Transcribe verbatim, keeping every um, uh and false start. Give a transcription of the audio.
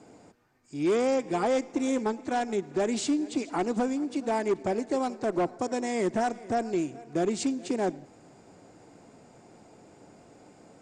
ఏ గాయత్రి మంత్రాన్ని దర్శించి అనుభవించి దాని ఫలితం అంత గొప్పదనే యథార్థాన్ని దర్శించిన